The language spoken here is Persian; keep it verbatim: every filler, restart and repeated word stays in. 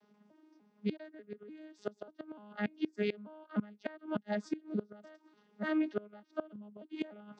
روی احساسات ما، انگیزه ما، عملکرد ما تأثیر می‌گذارد و همینطور رفتار ما با دیگران.